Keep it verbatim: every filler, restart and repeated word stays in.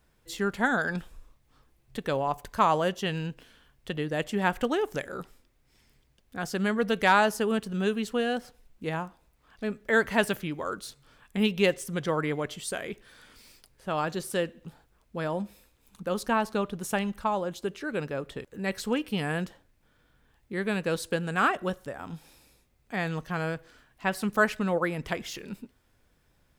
It's your turn to go off to college, and to do that, you have to live there. I said, remember the guys that we went to the movies with? Yeah. I mean, Eric has a few words, and he gets the majority of what you say. So I just said, well, those guys go to the same college that you're going to go to. Next weekend, you're going to go spend the night with them and kind of have some freshman orientation.